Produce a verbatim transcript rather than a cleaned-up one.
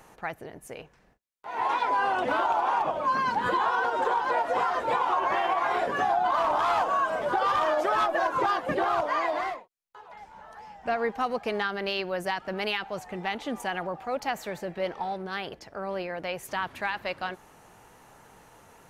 presidency. The Republican nominee was at the Minneapolis Convention Center, where protesters have been all night. Earlier, they stopped traffic on